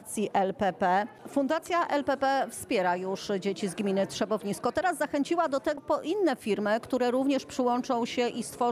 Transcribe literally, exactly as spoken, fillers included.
L P P. Fundacja L P P wspiera już dzieci z gminy Trzebownisko. Teraz zachęciła do tego inne firmy, które również przyłączą się i stworzą